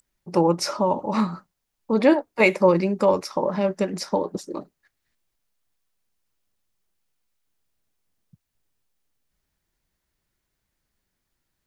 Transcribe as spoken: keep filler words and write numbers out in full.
多臭？我觉得北投已经够臭了，还有更臭的是吗？